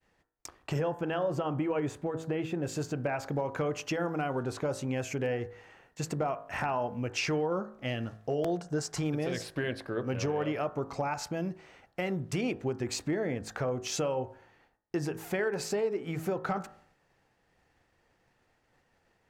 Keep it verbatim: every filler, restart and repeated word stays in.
Kahil Fennell is on B Y U Sports Nation, assistant basketball coach. Jeremy and I were discussing yesterday just about how mature and old this team it's is. It's an experienced group. Majority yeah, yeah. upperclassmen and deep with experience, Coach. So is it fair to say that you feel comfortable